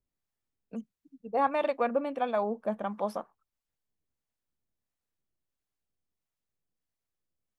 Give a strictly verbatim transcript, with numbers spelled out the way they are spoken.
Déjame recuerdo mientras la buscas, tramposa.